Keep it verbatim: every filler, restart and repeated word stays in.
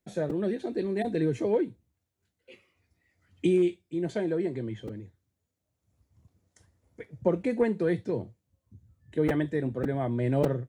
O sea, unos días antes, un día antes, le digo, yo voy. Y, y no saben lo bien que me hizo venir. ¿Por qué cuento esto? Que obviamente era un problema menor